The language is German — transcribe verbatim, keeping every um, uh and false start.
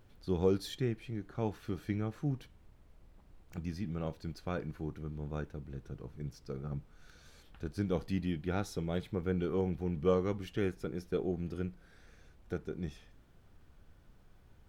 so Holzstäbchen gekauft für Fingerfood. Die sieht man auf dem zweiten Foto, wenn man weiter blättert auf Instagram. Das sind auch die, die, die hast du manchmal, wenn du irgendwo einen Burger bestellst, dann ist der oben drin, dass das nicht